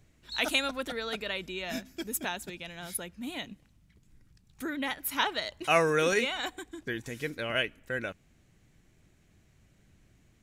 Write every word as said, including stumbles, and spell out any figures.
I came up with a really good idea this past weekend, and I was like, man, brunettes have it. Oh, really? Yeah. They're thinking? All right, fair enough.